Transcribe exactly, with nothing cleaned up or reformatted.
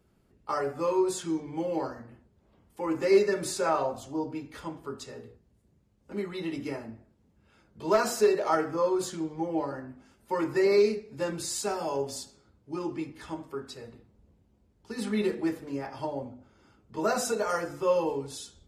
are those who mourn, for they themselves will be comforted. Let me read it again. Blessed are those who mourn, for they themselves will be comforted. Please read it with me at home. Blessed are those